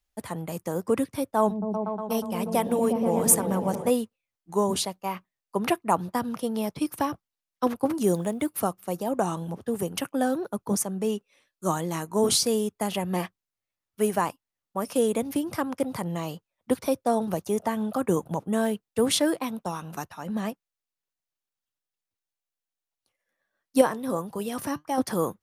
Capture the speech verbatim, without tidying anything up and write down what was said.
trở thành đệ tử của Đức Thế Tôn. Ngay cả cha nuôi của Samawati, Ghosaka, cũng rất động tâm khi nghe thuyết pháp. Ông cúng dường lên Đức Phật và giáo đoàn một tu viện rất lớn ở Kosambi gọi là Goshitarama. Vì vậy, mỗi khi đến viếng thăm kinh thành này, Đức Thế Tôn và chư Tăng có được một nơi trú xứ an toàn và thoải mái. Do ảnh hưởng của giáo pháp cao thượng,